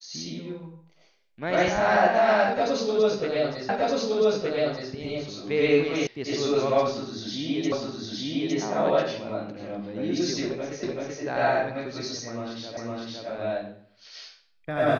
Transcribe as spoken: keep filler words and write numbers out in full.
Cio. Mas tá, tá gostoso também, tá gostoso também, ao mesmo tempo, ver pessoas novas todos os dias, todos os dias, tá ótimo, mano, caramba. E o Cio, como é que você tá? Como é que foi sua semana de trabalho? Cara,